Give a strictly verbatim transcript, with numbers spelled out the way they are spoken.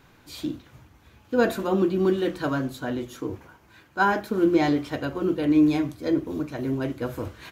tshilo ke batho ba modimo le thabantshwa le tshoba ba thurume ya letlhaka kono ka neng ya tsane ko motlaleng wa dikafo